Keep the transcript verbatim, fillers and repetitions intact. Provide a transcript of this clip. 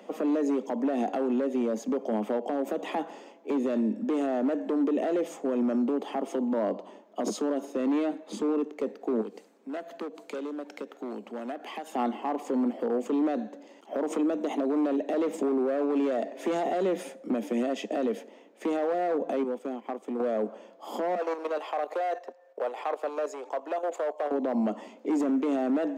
فالذي قبلها أو الذي يسبقها فوقه فتحة، إذا بها مد بالألف والممدود حرف الضاد. الصورة الثانية صورة كتكوت، نكتب كلمة كتكوت ونبحث عن حرف من حروف المد. حروف المد احنا قلنا الألف والواو والياء، فيها ألف ما فيهاش ألف، فيها واو أيوة فيها حرف الواو، خال من الحركات والحرف الذي قبله فوقه ضمة، إذا بها مد